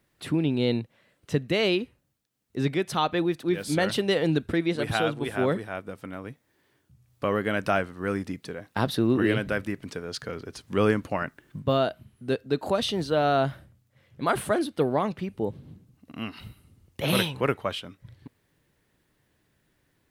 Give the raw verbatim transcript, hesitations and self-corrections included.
tuning in. Today is a good topic. We've we've yes, mentioned it in the previous we episodes have, we before. We have, we have, definitely. But we're going to dive really deep today. Absolutely. We're going to dive deep into this because it's really important. But the the question's, uh, am I friends with the wrong people? Mm. Dang. What a, what a question.